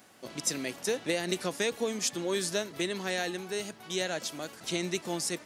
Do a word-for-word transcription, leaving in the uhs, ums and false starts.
bitirmekti ve hani kafaya koymuştum. O yüzden benim hayalimde hep bir yer açmak, kendi konsept